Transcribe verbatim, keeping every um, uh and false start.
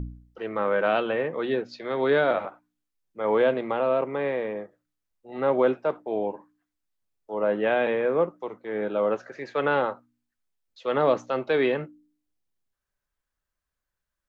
Primaveral, ¿eh? Oye, sí me voy a, me voy a animar a darme una vuelta por, por allá, eh, Edward, porque la verdad es que sí suena, suena bastante bien.